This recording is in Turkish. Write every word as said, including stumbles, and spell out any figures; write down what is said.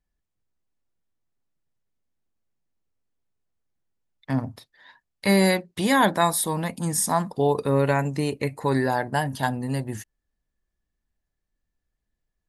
Evet. Ee, bir yerden sonra insan o öğrendiği ekollerden kendine bir